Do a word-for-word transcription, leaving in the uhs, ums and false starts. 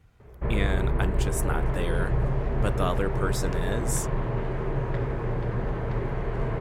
and I'm just not there, but the other person is.